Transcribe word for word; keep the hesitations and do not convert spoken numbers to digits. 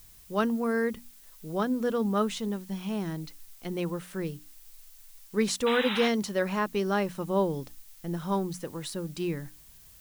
One word, one little motion of the hand, and they were free. Restored again to their happy life of old and the homes that were so dear.